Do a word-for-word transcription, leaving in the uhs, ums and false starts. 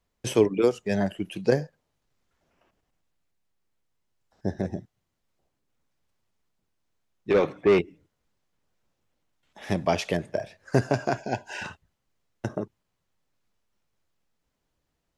soruluyor genel kültürde? Yok değil. Başkentler.